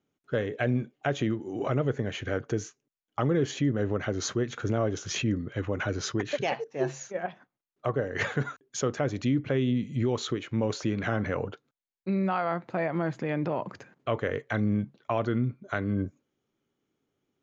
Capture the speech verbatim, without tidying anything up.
Okay, and actually, another thing I should have, does I'm going to assume everyone has a Switch, because now I just assume everyone has a Switch. Yes, yes. Yeah. Okay. So, Tazzy, do you play your Switch mostly in handheld? No, I play it mostly in docked. Okay, and Arden and